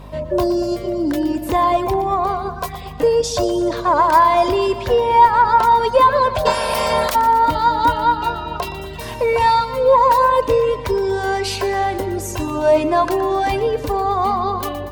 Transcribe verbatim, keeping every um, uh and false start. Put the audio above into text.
你在我的心海里飘呀飘，让我的歌声随那微风